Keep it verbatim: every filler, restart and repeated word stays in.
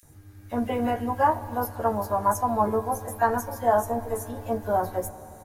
En primer lugar, los cromosomas homólogos están asociados entre sí en toda su especie.